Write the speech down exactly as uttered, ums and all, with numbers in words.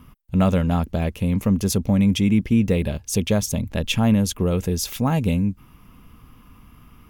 Another knockback came from disappointing G D P data, suggesting that China's growth is flagging